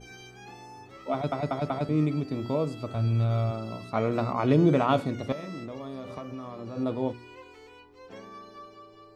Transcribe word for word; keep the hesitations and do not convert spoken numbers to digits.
واحد واحد واحد واحد فيه نجمة إنقاذ، فكان آه، خل- علمني بالعافية، أنت فاهم اللي هو إيه، خدنا نزلنا جوه